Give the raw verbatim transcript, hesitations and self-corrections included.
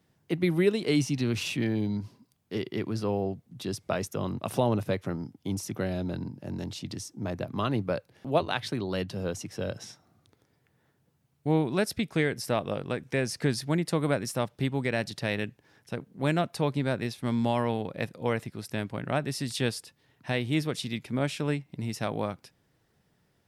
it'd be really easy to assume it, it was all just based on a flow-on effect from Instagram and, and then she just made that money. But what actually led to her success? Well, let's be clear at the start though. Like there's, because when you talk about this stuff, people get agitated. It's like, we're not talking about this from a moral eth- or ethical standpoint, right? This is just, hey, here's what she did commercially and here's how it worked.